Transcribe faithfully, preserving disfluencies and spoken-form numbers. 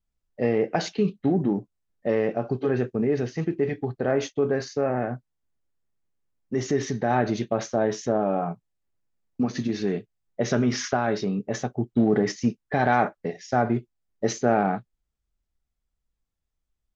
É, acho que em tudo, é, a cultura japonesa sempre teve por trás toda essa necessidade de passar essa, como se dizer, essa mensagem, essa cultura, esse caráter, sabe? Essa